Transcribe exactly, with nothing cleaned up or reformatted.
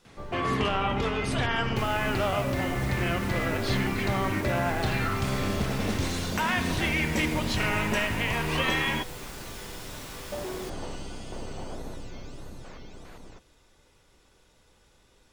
Flowers and my love won't never to come back. I see people turn their heads and